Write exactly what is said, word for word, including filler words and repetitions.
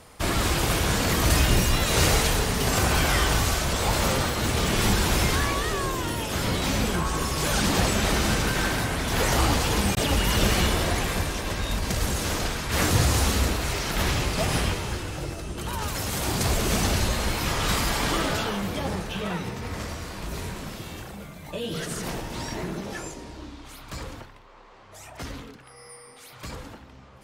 Ace.